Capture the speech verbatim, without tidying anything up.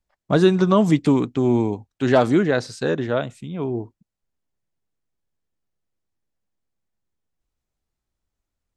Mas eu ainda não vi. Tu, tu, tu já viu já essa série, já? Enfim, ou...